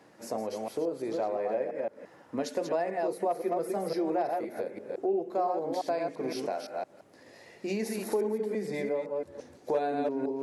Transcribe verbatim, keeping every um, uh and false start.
são as pessoas, e já lá irei, mas também pela sua afirmação geográfica, o local onde está incrustado. E isso foi muito visível quando